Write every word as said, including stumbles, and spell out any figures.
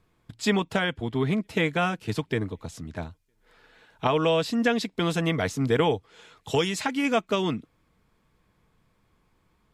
웃지 못할 보도 행태가 계속되는 것 같습니다. 아울러 신장식 변호사님 말씀대로 거의 사기에 가까운